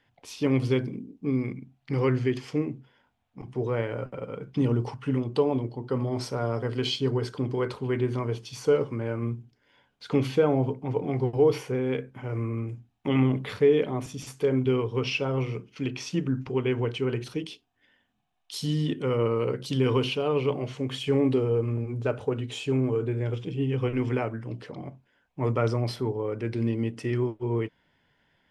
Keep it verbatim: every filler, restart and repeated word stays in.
Si on faisait une une relevée de fonds, on pourrait, heu, tenir le coup plus longtemps, donc on commence à réfléchir où est-ce qu'on pourrait trouver des investisseurs. Mais, hem, ce qu'on fait en v en v en gros, c'est, hem, on crée un système de recharge flexible pour les voitures électriques qui, heu, qui les recharge en fonction de, mmh, de la production, heu, d'énergie renouvelable, donc en en se basant sur, heu, des données météo et